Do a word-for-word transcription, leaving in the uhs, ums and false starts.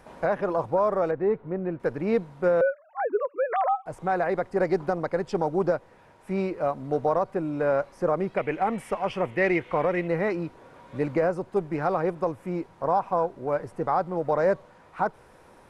اخر الاخبار لديك من التدريب، اسماء لعيبه كتيره جدا ما كانتش موجوده في مباراه السيراميكا بالامس. اشرف داري القرار النهائي للجهاز الطبي، هل هيفضل في راحه واستبعاد من المباريات حتى